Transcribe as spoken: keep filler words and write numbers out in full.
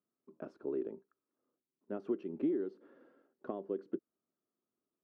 escalating. Now switching gears, conflicts between